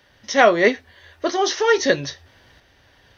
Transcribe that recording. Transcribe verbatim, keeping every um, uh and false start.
tell you, but I was frightened.